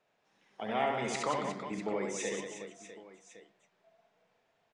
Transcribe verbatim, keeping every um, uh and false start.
"An army is coming," the boy said.